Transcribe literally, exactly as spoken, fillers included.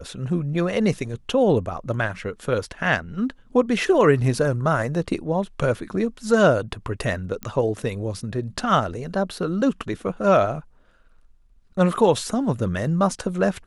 person who knew anything at all about the matter at first hand would be sure in his own mind that it was perfectly absurd to pretend that the whole thing wasn't entirely and absolutely for her. And of course some of the men must have left